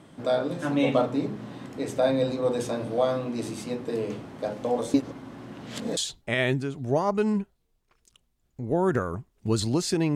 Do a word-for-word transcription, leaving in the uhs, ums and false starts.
Compartir. Está en el libro de San Juan diecisiete catorce. And Robin Werder was listening